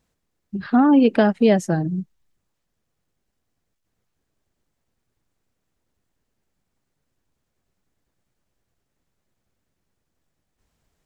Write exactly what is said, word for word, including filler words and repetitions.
हाँ, ये काफी आसान है।